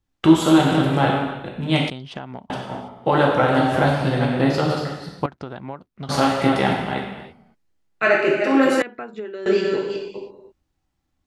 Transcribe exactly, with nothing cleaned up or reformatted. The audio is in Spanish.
Tú sola normal, la niña a quien llamo. Hola para el naufragio de los besos, su puerto de amor, no sabes que te amo. Para que tú lo sepas, yo lo digo.